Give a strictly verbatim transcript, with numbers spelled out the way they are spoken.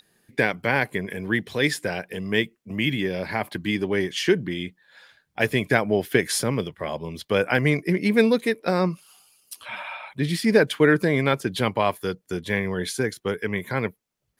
that back and, and replace that and make media have to be the way it should be, I think that will fix some of the problems. But I mean, even look at, um, did you see that Twitter thing? And not to jump off the, the January sixth, but I mean, kind of